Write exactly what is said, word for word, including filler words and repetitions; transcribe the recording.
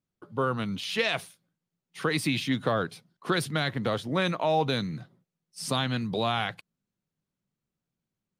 Berman, Chef, Tracy Shukart, Chris McIntosh, Lynn Alden, Simon Black,